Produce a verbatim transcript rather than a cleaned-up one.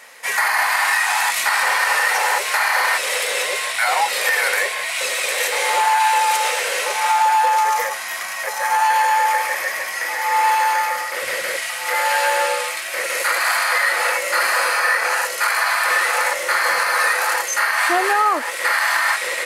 Sherlock!